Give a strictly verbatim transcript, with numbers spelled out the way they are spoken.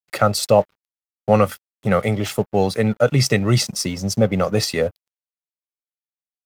can stop one of, you know, English football's, in at least in recent seasons, maybe not this year,